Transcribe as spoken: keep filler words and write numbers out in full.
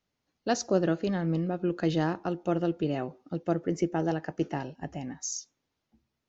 L'esquadró finalment va bloquejar el port del Pireu, el port principal de la capital, Atenes.